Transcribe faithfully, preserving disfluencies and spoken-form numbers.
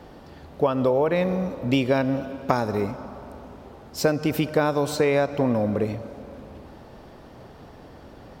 Cuando oren, digan: Padre, santificado sea tu nombre.